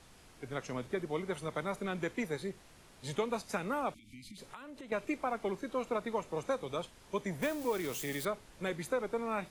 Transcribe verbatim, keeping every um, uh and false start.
και την αξιωματική αντιπολίτευση να περνά στην αντεπίθεση, ζητώντας ξανά απαντήσεις, αν και γιατί παρακολουθεί το στρατηγός, προσθέτοντας ότι δεν μπορεί ο ΣΥΡΙΖΑ να εμπιστεύεται έναν